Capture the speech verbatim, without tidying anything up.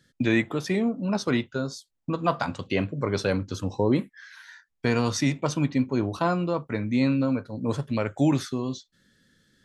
Dedico así unas horitas, no, no tanto tiempo, porque eso obviamente es un hobby, pero sí paso mi tiempo dibujando, aprendiendo, me, to- me gusta tomar cursos.